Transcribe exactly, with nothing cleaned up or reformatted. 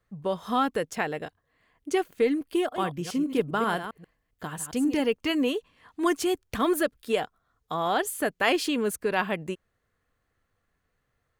بہت اچھا لگا جب فلم کے آڈیشن کے بعد کاسٹنگ ڈائریکٹر نے مجھے تھمبس اپ کیا اور ستائشی مسکراہٹ دی۔